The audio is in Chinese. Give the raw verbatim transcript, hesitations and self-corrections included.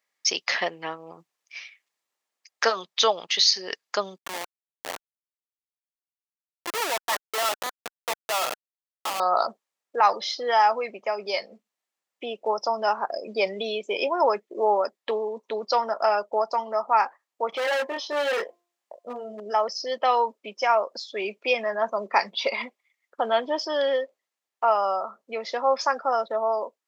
所以可能更重，就是更多。我感觉呃老师啊会比较严，比国中的严厉一些。因为我我读读中的呃国中的话，我觉得就是嗯老师都比较随便的那种感觉，可能就是呃有时候上课的时候